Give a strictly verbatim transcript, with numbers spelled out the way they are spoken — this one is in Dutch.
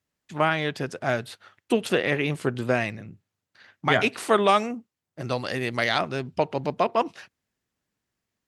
waaiert het uit. Tot we erin verdwijnen. Maar ja. ik verlang... En dan, maar ja, de pap, pap, pap, pap,